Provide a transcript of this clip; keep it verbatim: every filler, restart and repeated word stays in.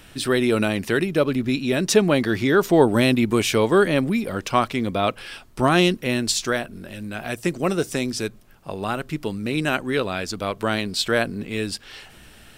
It's Radio nine thirty W B E N. Tim Wenger here for Randy Bushover, and we are talking about Bryant and Stratton. And I think one of the things that a lot of people may not realize about Bryant and Stratton is